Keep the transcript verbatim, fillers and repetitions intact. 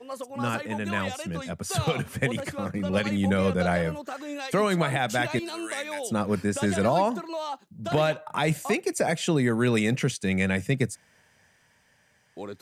not an announcement episode of any kind, letting you know that I am throwing my hat back in the ring. That's not what this is at all. But I think it's actually a really interesting, and I think it's